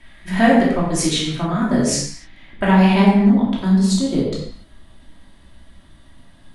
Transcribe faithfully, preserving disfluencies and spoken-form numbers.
I've heard the proposition from others, but I have not understood it.